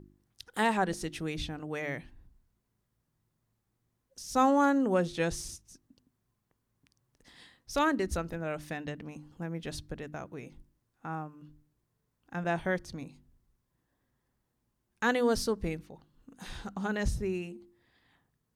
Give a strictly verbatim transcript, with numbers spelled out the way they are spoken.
I had a situation where someone was just, someone did something that offended me. Let me just put it that way. Um, and that hurt me. And it was so painful. Honestly,